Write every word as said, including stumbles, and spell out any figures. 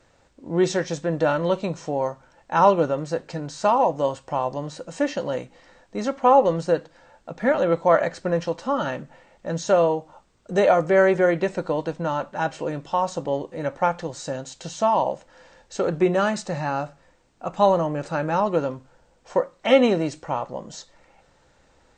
Research has been done looking for algorithms that can solve those problems efficiently. These are problems that apparently require exponential time, and so they are very, very difficult, if not absolutely impossible in a practical sense, to solve. So it'd be nice to have a polynomial time algorithm for any of these problems.